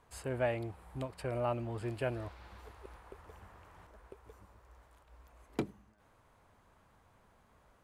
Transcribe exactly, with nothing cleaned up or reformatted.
surveying nocturnal animals in general.